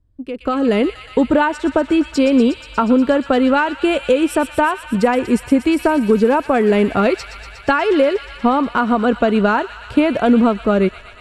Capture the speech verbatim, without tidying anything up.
के कहलनि उपराष्ट्रपति चेनी आ हुनकर परिवार के एहि सप्ताह जाहि स्थिति सँ गुजरऽ पड़लनि अछि ताहि लेल हम आ हमर परिवार खेद अनुभव करैत